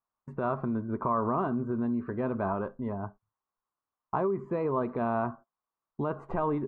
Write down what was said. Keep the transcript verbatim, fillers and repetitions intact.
stuff and the, the car runs and then you forget about it. Yeah. I always say, like, uh, let's tell e-